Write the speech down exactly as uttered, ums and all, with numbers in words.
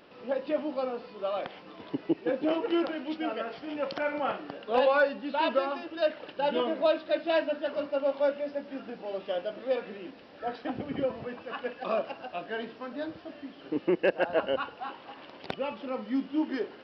Я тебе в ухо носу, давай. Я тебя убью этой бутылкой. Ты мне в карман. Давай, иди сюда. Да ты, блядь, даже ты хочешь качать, за всякую с тобой ходит, если пизды получает. Например, гриль. Так что не уебывайся. А корреспондент что пишет? Завтра в Ютубе